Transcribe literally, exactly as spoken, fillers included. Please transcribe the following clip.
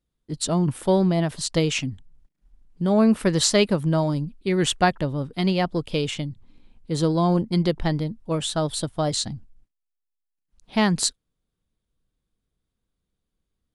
its own full manifestation. Knowing for the sake of knowing, irrespective of any application, is alone independent or self-sufficing. Hence,